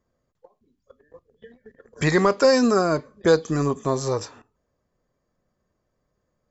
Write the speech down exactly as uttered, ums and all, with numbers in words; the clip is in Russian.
перемотай на пять минут назад